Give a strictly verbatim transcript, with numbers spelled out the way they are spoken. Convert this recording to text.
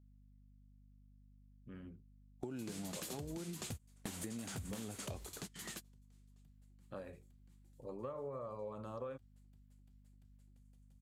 مم. كل ما تطول الدنيا هتبان لك اكتر. اي والله هو انا رايي